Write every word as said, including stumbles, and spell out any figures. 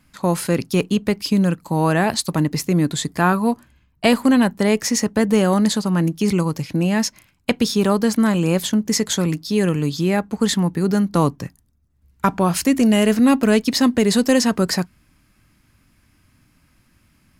Χόφερ και Ήπεκ Χιούνερ Κόρα στο Πανεπιστήμιο του Σικάγο έχουν ανατρέξει σε πέντε αιώνες οθωμανικής λογοτεχνίας, επιχειρώντας να αλλιεύσουν τη σεξουαλική ορολογία που χρησιμοποιούνταν τότε. Από αυτή την έρευνα προέκυψαν περισσότερες από εξακόσιες